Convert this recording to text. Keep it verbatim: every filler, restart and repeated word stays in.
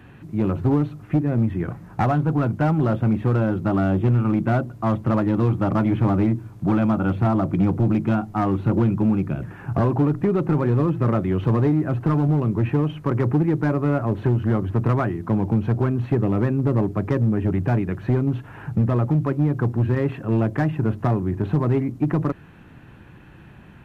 i a les dues, fi d'emissió. Abans de connectar amb les emissores de la Generalitat, els treballadors de Ràdio Sabadell volem adreçar a l'opinió pública el següent comunicat. El col·lectiu de treballadors de Ràdio Sabadell es troba molt angoixós perquè podria perdre els seus llocs de treball com a conseqüència de la venda del paquet majoritari d'accions de la companyia que posseeix la Caixa d'Estalvis de Sabadell i que